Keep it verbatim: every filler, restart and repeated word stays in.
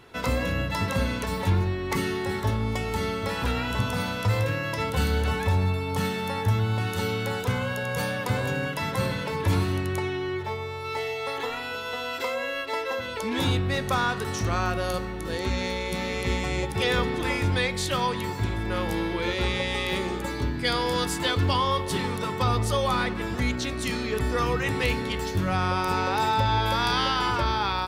Meet me by the dried up lake, and please make sure you leave no way. Come on, step onto the boat so I can reach into your throat and make you dry.